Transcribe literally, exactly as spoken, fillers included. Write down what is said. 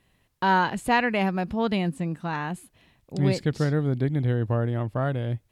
Uh, Saturday, I have my pole dancing class. We skipped right over the dignitary party on Friday.